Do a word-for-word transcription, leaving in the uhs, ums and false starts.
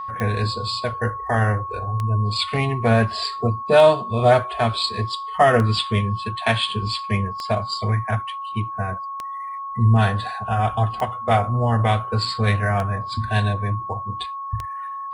is a separate part of the, than the screen, but with Dell laptops, it's part of the screen. It's attached to the screen itself, so we have to keep that in mind. Uh, I'll talk about more about this later on. It's kind of important.